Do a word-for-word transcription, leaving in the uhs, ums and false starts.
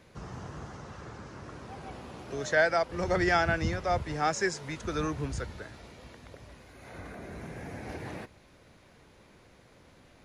तो शायद आप लोग अभी आना नहीं हो तो आप यहाँ से इस बीच को ज़रूर घूम सकते हैं।